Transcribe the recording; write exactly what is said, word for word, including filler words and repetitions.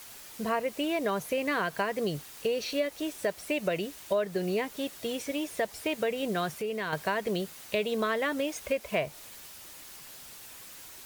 भारतीय नौसेना अकादमी एशिया की सबसे बड़ी और दुनिया की तीसरी सबसे बड़ी नौसेना अकादमी एड़िमाला में स्थित है।